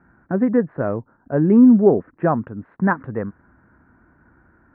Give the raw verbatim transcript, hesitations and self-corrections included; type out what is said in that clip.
As he did so, a lean wolf jumped and snapped at him.